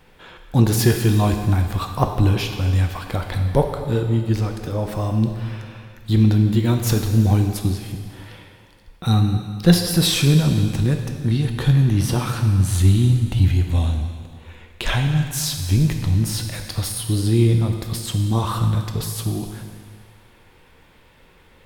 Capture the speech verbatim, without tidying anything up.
und es sehr vielen Leuten einfach ablöscht, weil die einfach gar keinen Bock, äh, wie gesagt, darauf haben, jemanden die ganze Zeit rumheulen zu sehen. Ähm, das ist das Schöne am Internet, wir können die Sachen sehen, die wir wollen. Keiner zwingt uns, etwas zu sehen, etwas zu machen, etwas zu